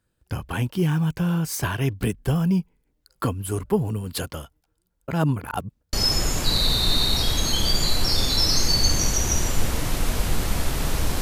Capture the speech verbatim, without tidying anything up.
तपाईँकी आमा त साह्रै वृद्ध अनि कमजोर पो हुनुहुन्छ त। राम राम।